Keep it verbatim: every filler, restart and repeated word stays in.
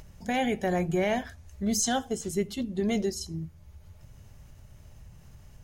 Son père est à la guerre, Lucien fait ses études de médecine.